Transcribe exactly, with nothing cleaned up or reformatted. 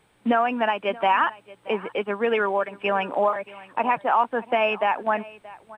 knowing that I did that is, is a really rewarding feeling. Or I'd have to also say that when